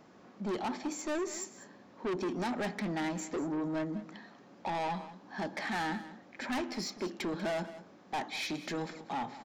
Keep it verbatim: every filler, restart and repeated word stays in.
The officers, who did not recognize the woman or her car, tried to speak to her, but she drove off.